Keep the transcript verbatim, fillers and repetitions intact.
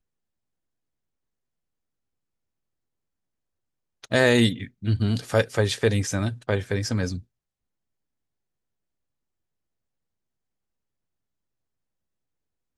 É, e- uhum, fa- faz diferença, né? Faz diferença mesmo.